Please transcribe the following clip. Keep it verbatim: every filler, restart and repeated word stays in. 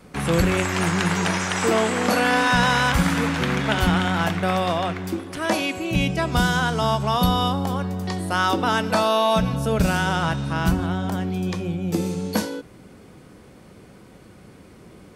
สุรินทร์ลงรักบ้านดอนใช่พี่จะมาหลอกล้อนสาวบ้านดอนสุราษฎร์ธานี